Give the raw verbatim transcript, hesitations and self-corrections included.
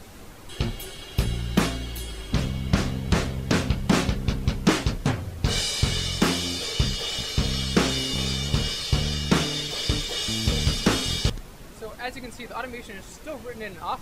So as you can see, the automation is still written in off